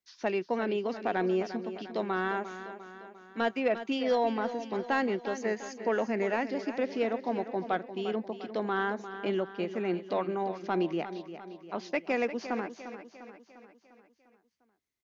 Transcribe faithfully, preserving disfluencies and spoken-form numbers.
Salir con amigos para mí es un poquito más, más divertido, más espontáneo. Entonces, por lo general, yo sí prefiero como compartir un poquito más en lo que es el entorno familiar. ¿A usted qué le gusta más?